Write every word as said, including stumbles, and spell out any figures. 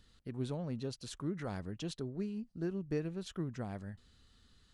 It was only just a screwdriver, just a wee little bit of a screwdriver.